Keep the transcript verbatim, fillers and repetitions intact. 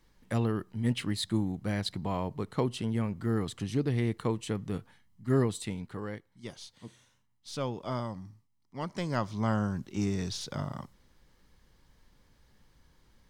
elementary school basketball, but coaching young girls, because you're the head coach of the girls team, correct? Yes. Okay. So um, one thing I've learned is uh,